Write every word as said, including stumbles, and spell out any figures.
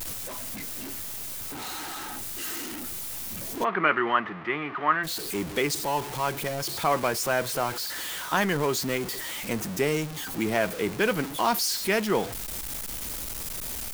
Welcome everyone to Dinging Corners, a baseball podcast powered by Slab Stocks. I'm your host Nate, and today we have a bit of an off schedule